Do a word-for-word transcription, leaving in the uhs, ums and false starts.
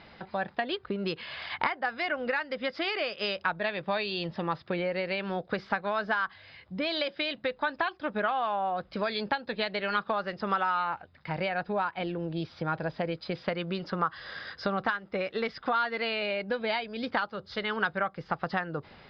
porta lì, quindi è davvero un grande piacere e a breve poi insomma spoilereremo questa cosa delle felpe e quant'altro, però ti voglio intanto chiedere una cosa, insomma la carriera tua è lunghissima, tra Serie C e Serie B insomma sono tante le squadre dove hai militato, ce n'è una però che sta facendo